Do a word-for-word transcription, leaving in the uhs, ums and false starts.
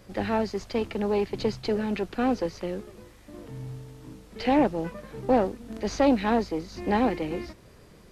The house is taken away for just two hundred pounds or so. Terrible. Well, the same houses nowadays.